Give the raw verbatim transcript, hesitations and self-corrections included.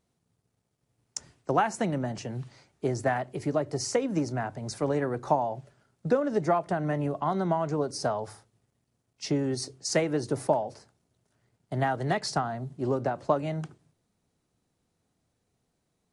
The last thing to mention is that if you'd like to save these mappings for later recall, go to the drop-down menu on the module itself, choose Save as Default, and now the next time you load that plugin,